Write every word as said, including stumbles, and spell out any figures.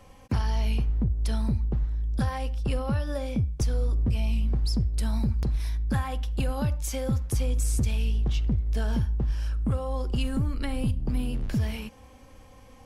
I don't like your little games, don't like your tilted stage, the role you made me play.